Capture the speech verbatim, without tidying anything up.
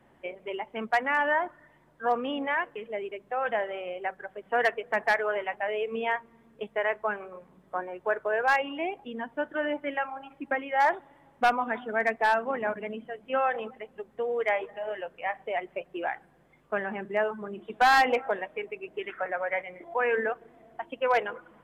de las empanadas. Romina, que es la directora, de la profesora que está a cargo de la academia, estará con, con el cuerpo de baile, y nosotros desde la municipalidad vamos a llevar a cabo la organización, infraestructura y todo lo que hace al festival, con los empleados municipales, con la gente que quiere colaborar en el pueblo. Así que bueno,